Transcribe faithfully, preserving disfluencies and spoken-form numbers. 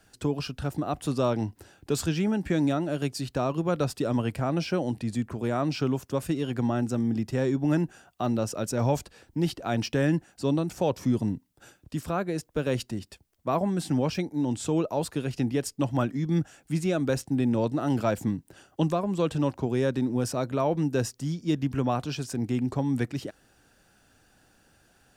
historische Treffen abzusagen. Das Regime in Pjöngjang erregt sich darüber, dass die amerikanische und die südkoreanische Luftwaffe ihre gemeinsamen Militärübungen, anders als erhofft, nicht einstellen, sondern fortführen. Die Frage ist berechtigt. Warum müssen Washington und Seoul ausgerechnet jetzt nochmal üben, wie sie am besten den Norden angreifen? Und warum sollte Nordkorea den U S A glauben, dass die ihr diplomatisches Entgegenkommen wirklich